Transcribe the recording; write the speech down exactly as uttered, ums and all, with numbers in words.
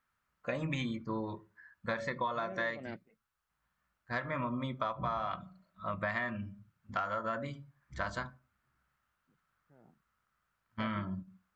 कहीं भी तो घर से कॉल घर में आता कौन है कौन है कि आपके? घर में मम्मी पापा, अ, बहन, दादा दादी, चाचा। अच्छा। काफी। हम्म।